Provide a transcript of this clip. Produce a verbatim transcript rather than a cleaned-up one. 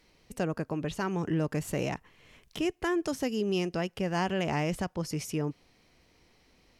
lo que conversamos, lo que sea. ¿Qué tanto seguimiento hay que darle a esa posición?